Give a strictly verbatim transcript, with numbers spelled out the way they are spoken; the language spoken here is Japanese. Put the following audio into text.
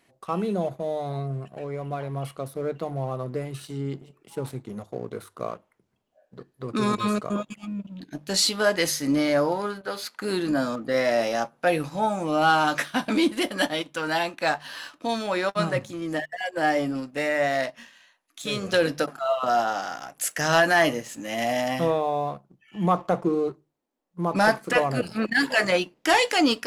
紙の本を読まれますか、それともあの電子書籍の方ですか、ど、どちらですか？うーん、私はですね、オールドスクールなので、やっぱり本は紙でないとなんか本を読んだうん。気にならないので、え Kindle とえ。かは使わないですね。ああ、全く、全く使わない全く、ですか？うんなんかね、いっかいかにか